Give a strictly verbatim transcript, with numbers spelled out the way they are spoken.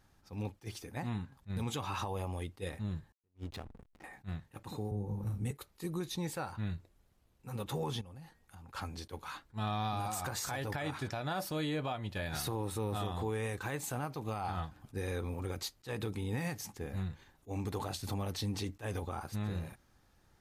そう持ってきてね、うん、でもちろん母親もいて、うん、みーちゃんもいて、うん、やっぱこうめくっていくうちにさ、うん、なんだ当時のねあの感じとか、まあ、懐かしさとか書いてたなそういえばみたいな、そうそうそう、こういう絵描いてたなとか、うん、で俺がちっちゃい時にねつって、うん、おんぶとかして友達ん家行ったりとかつって、うん、